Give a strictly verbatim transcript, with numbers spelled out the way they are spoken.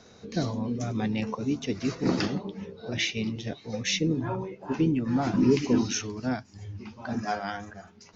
Hagati aho ba maneko b'icyo gihugu bashinja u Bushinwa kuba inyuma y'ubwo bujura bw'amabanga